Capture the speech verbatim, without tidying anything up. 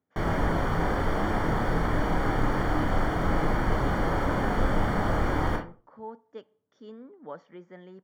Khotekin was recently